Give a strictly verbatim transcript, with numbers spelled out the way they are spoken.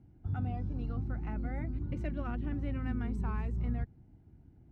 American Eagle forever, except a lot of times they don't have my size and they're